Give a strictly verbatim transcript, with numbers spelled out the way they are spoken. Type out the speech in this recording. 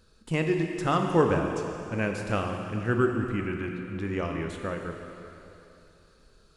Candid Tom Corbett, announced Tom, and Herbert repeated it into the audio scriber.